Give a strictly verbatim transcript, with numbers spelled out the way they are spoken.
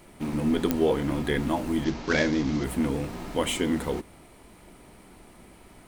no matter what, you know, they're not really planning with no Russian code.